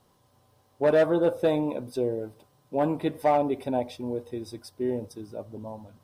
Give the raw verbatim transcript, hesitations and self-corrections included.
Whatever the thing observed, one could find a connection with his experiences of the moment.